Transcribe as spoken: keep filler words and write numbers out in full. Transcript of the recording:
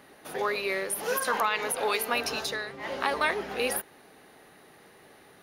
Four years, Mister Bryan was always my teacher. I learned basic